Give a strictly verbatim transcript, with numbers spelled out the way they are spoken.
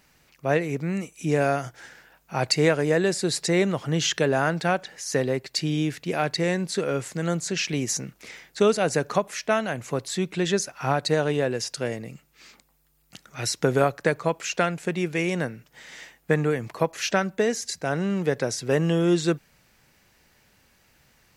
weil eben ihr arterielles System noch nicht gelernt hat, selektiv die Arterien zu öffnen und zu schließen. So ist also der Kopfstand ein vorzügliches arterielles Training. Was bewirkt der Kopfstand für die Venen? Wenn du im Kopfstand bist, dann wird das venöse